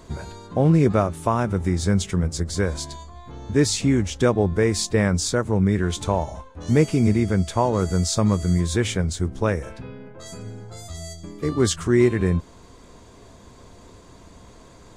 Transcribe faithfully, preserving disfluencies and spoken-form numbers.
Only about five of these instruments exist. This huge double bass stands several meters tall, making it even taller than some of the musicians who play it. It was created in